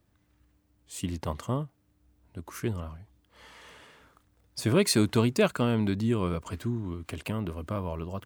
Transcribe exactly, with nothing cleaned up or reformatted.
s'il est en train de coucher dans la rue. C'est vrai que c'est autoritaire quand même de dire, euh, après tout, euh, quelqu'un ne devrait pas avoir le droit de